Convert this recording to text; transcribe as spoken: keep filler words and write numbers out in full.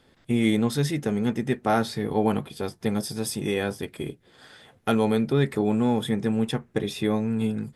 Y no sé si también a ti te pase, o bueno, quizás tengas esas ideas de que al momento de que uno siente mucha presión